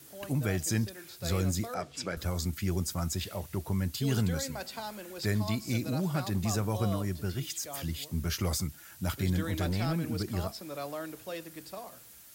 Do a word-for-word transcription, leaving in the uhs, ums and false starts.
Umwelt sind, sollen sie ab zweitausendvierundzwanzig auch dokumentieren müssen. Denn die E U hat in dieser Woche neue Berichtspflichten beschlossen, nach denen Unternehmen über ihre